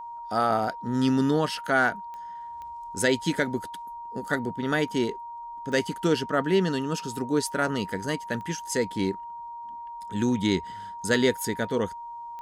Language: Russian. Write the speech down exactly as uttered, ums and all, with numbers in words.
а, немножко зайти, как бы, как бы, понимаете, подойти к той же проблеме, но немножко с другой стороны. Как, знаете, там пишут всякие люди, за лекции которых